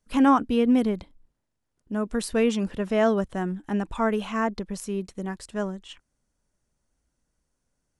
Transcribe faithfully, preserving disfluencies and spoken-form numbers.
cannot be admitted." No persuasion could avail with them, and the party had to proceed to the next village.